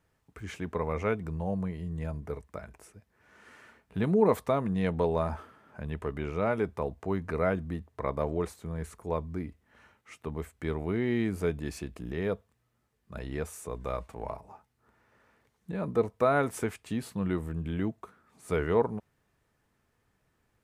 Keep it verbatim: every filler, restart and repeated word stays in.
пришли провожать гномы и неандертальцы. Лемуров там не было. Они побежали толпой грабить продовольственные склады, чтобы впервые за десять лет наесться до отвала. Неандертальцы втиснули в люк завернутый